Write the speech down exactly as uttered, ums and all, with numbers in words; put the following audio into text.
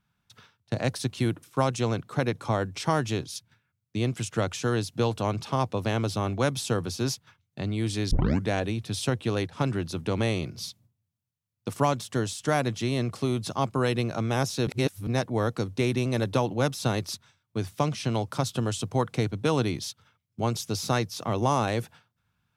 to execute fraudulent credit card charges. The infrastructure is built on top of Amazon Web Services and uses GoDaddy to circulate hundreds of domains. The fraudster's strategy includes operating a massive network of dating and adult websites with functional customer support capabilities. Once the sites are live,